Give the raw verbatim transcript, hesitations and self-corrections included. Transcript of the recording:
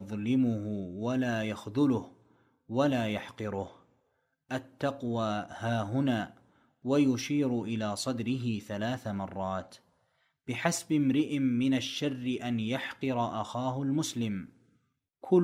يظلمه ولا يخذله ولا يحقره. التقوى هاهنا، ويشير إلى صدره ثلاث مرات. بحسب امرئ من الشر أن يحقر أخاه المسلم.